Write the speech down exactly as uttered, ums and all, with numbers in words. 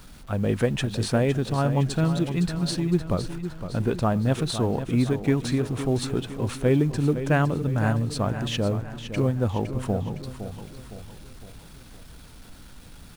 I may venture to say that I am on terms of intimacy with both, and that I never saw either guilty of the falsehood of failing to look down at the man inside the show during the whole performance.